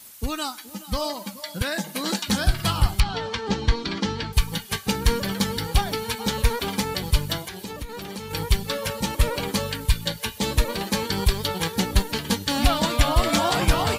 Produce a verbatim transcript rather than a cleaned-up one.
Una, dos, tres, tres, va. Yo, yo, yo, yo.